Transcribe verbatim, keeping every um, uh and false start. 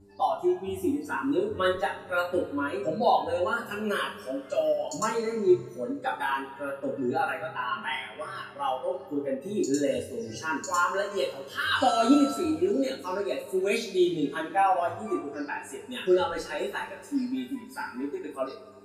ต่อ ที วี สี่สิบสาม นิ้วมันจะกระตุกไหมผมบอกเลยว่าขนาดของจอไม่ได้มีผลกับการกระตุกหรืออะไรก็ตามแต่ว่าเราต้องคุยกันที่ Resolution ความละเอียดของภาพจอ ยี่สิบสี่ นิ้วเนี่ยความละเอียด Full เอช ดี หนึ่งพันเก้าร้อยยี่สิบ คูณ พันแปดสิบ เนี่ยคุณเอาไปใช้ใส่กับ ที วี สี่สิบสาม นิ้วที่เป็น Quality